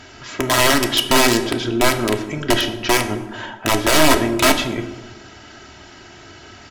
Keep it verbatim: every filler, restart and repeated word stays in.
From my own experience as a learner of English and German, I value engaging